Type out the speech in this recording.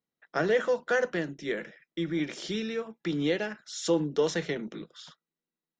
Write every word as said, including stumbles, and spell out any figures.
Alejo Carpentier y Virgilio Piñera son dos ejemplos.